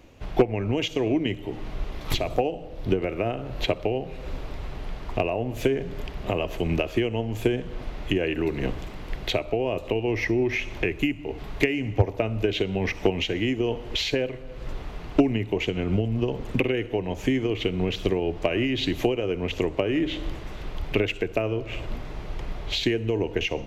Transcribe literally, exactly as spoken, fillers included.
como el nuestro único. Chapó, de verdad, chapó a la ONCE, a la Fundación ONCE y a Ilunio. Chapó a todos sus equipos. Qué importantes hemos conseguido ser, únicos en el mundo, reconocidos en nuestro país y fuera de nuestro país, respetados, siendo lo que somos.